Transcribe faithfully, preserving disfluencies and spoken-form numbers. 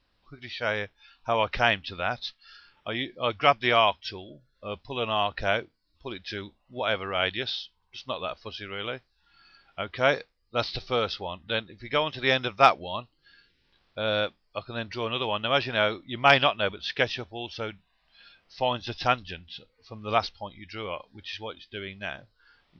quickly show you how I came to that. I, I grab the arc tool, uh, pull an arc out, pull it to whatever radius, just not that fussy really. Okay, that's the first one. Then if we go on to the end of that one, uh, I can then draw another one. Now as you know, you may not know, but SketchUp also finds the tangent from the last point you drew at, which is what it's doing now.